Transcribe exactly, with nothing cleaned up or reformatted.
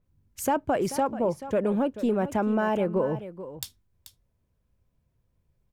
sappo e soɓɓo to ɗum hokkima tammare go'o.